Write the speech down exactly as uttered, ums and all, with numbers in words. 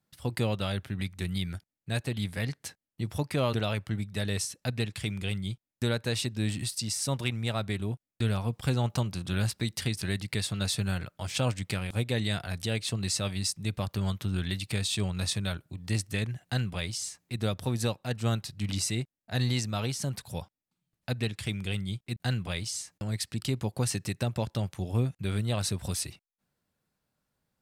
procureur de la République de Nîmes, Nathalie Velt, du procureur de la République d'Alès, Abdelkrim Grigny, de l'attachée de justice Sandrine Mirabello, de la représentante de l'inspectrice de l'éducation nationale en charge du carré régalien à la direction des services départementaux de l'éducation nationale ou D E S D E N, Anne Brace, et de la proviseure adjointe du lycée, Anne-Lise Marie Sainte-Croix. Abdelkrim Grigny et Anne Brace ont expliqué pourquoi c'était important pour eux de venir à ce procès.